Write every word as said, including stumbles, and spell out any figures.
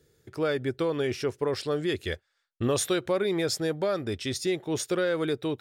стекла и бетона еще в прошлом веке, но с той поры местные банды частенько устраивали тут